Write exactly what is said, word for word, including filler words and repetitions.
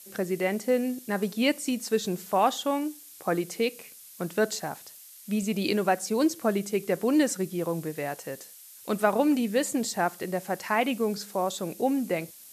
Präsidentin navigiert sie zwischen Forschung, Politik und Wirtschaft, wie sie die Innovationspolitik der Bundesregierung bewertet und warum die Wissenschaft in der Verteidigungsforschung umdenkt